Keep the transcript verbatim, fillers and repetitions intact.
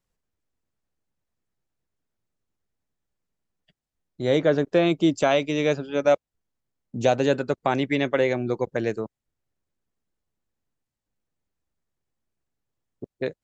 यही कर सकते हैं कि चाय की जगह सबसे ज़्यादा ज़्यादा ज़्यादा तो पानी पीना पड़ेगा हम लोग को पहले तो।